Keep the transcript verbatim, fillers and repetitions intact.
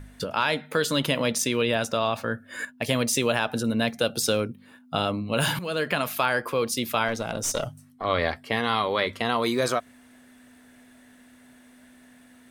So I personally can't wait to see what he has to offer. I can't wait to see what happens in the next episode, um, what, what other kind of fire quotes he fires at us. So. Oh, yeah. Cannot wait. Cannot wait. You guys are